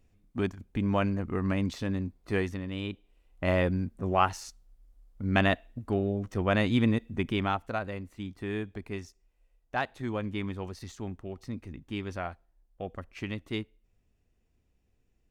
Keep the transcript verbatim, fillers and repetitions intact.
would have been one that we were mentioning in two thousand eight. Um, the last minute goal to win it, even the game after that, then three two, because that two one game was obviously so important because it gave us a opportunity